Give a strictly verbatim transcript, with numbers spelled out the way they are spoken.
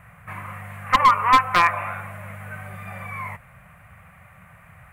Come on, run back.